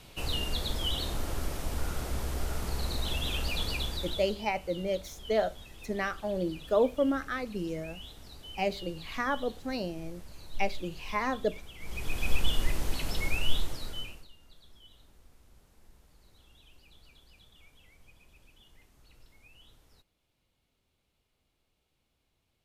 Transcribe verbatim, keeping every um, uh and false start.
That they had the next step to not only go from an idea, actually have a plan, actually have the